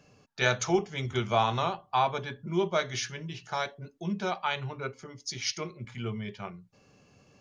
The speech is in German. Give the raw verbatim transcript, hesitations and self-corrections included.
Der Totwinkelwarner arbeitet nur bei Geschwindigkeiten unter hundertfünfzig Stundenkilometern.